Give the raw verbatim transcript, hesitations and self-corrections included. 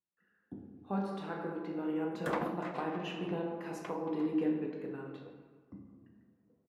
Heutzutage wird die Variante auch nach beiden Spielern Kasparow Delegembit genannt.